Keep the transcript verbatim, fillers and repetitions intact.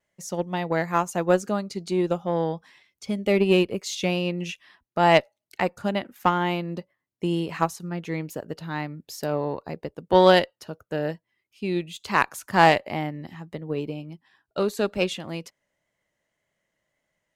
sold my warehouse. I was going to do the whole ten thirty-eight exchange, but I couldn't find the house of my dreams at the time. So I bit the bullet, took the huge tax cut, and have been waiting oh so patiently to